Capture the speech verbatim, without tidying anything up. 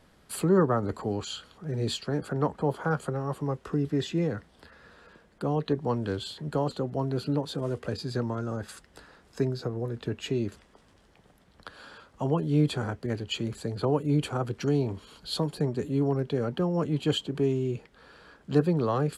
flew around the course in his strength and knocked off half an hour from my previous year. God did wonders. God's done wonders in lots of other places in my life, things I've wanted to achieve. I want you to have, be able to achieve things. I want you to have a dream, something that you want to do. I don't want you just to be living life